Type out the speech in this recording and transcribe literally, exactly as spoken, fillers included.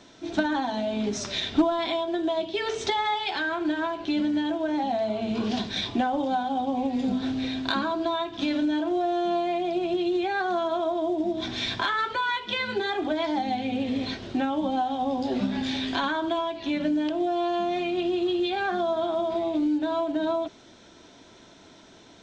Who I am to make you stay, I'm not giving that away. No, I'm not giving that away. Oh, I'm not giving that away. No, I'm not giving that away.